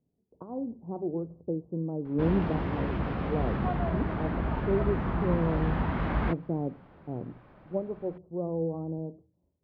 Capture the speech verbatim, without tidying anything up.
I have a workspace in my room that I love. I have a favorite chair. I've got um, wonderful throw on it.